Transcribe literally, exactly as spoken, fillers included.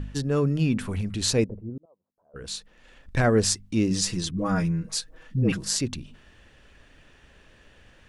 There's no need for him to say that he loves Paris. Paris is his wine's natal city.